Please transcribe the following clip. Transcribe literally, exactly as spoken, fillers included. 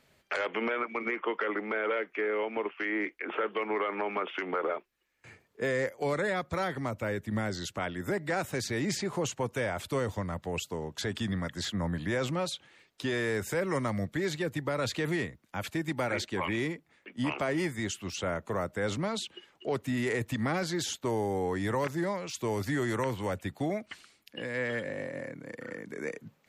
Αγαπημένη μου Νίκο, καλημέρα και όμορφη σαν τον ουρανό μας σήμερα. Ε, ωραία πράγματα ετοιμάζεις πάλι. Δεν κάθεσαι ήσυχος ποτέ. Αυτό έχω να πω στο ξεκίνημα της συνομιλίας μας. Και θέλω να μου πεις για την Παρασκευή. Αυτή την Παρασκευή είπα ήδη στους ακροατές μας ότι ετοιμάζεις στο Ηρώδειο, στο Οδείο Ηρώδου Αττικού, ε, ε, ε,